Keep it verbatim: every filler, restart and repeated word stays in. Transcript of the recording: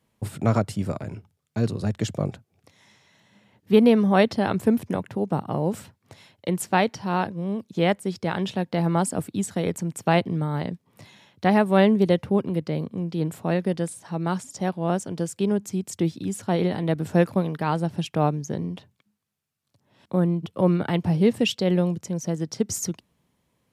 auf Narrative ein. Also seid gespannt. Wir nehmen heute am fünften Oktober auf. In zwei Tagen jährt sich der Anschlag der Hamas auf Israel zum zweiten Mal. Daher wollen wir der Toten gedenken, die infolge des Hamas-Terrors und des Genozids durch Israel an der Bevölkerung in Gaza verstorben sind. Und um ein paar Hilfestellungen bzw. Tipps zu